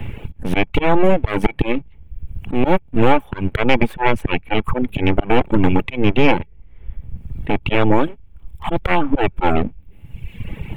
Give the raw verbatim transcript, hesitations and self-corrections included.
যেতিয়া মোৰ বাজেটে মোক মোৰ সন্তানে বিচৰা চাইকেলখন কিনিবলৈ অনুমতি নিদিয়ে তেতিয়া মই হতাশ হৈ পৰোঁ।